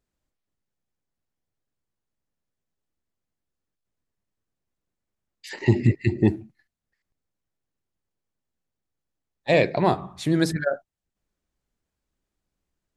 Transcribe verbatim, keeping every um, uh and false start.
Evet ama şimdi mesela